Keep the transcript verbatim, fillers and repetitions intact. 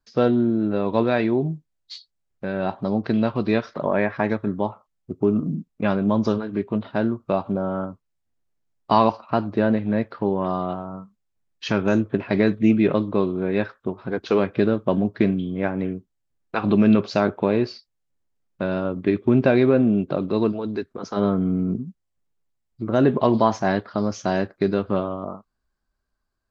فالرابع يوم آه، احنا ممكن ناخد يخت أو أي حاجة في البحر، يكون يعني المنظر هناك بيكون حلو. فاحنا أعرف حد يعني هناك هو شغال في الحاجات دي، بيأجر يخت وحاجات شبه كده، فممكن يعني ناخده منه بسعر كويس. آه، بيكون تقريبا تأجره لمدة مثلا الغالب أربع ساعات خمس ساعات كده.